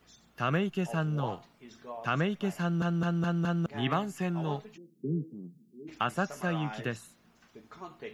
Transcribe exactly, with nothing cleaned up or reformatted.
ため池さんのため池さんのにばん線の浅草行きです。